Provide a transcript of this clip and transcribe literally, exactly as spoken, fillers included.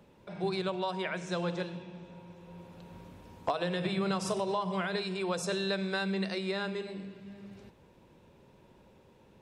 إلى الله عز وجل. قال نبينا صلى الله عليه وسلم: ما من أيام